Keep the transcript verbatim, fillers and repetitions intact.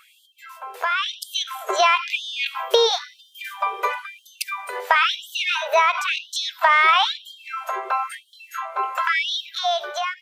Five six are twenty. Five seven are twenty-five. Five eight are